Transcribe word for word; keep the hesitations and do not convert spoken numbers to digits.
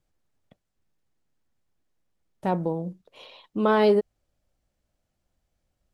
Tá bom. Mas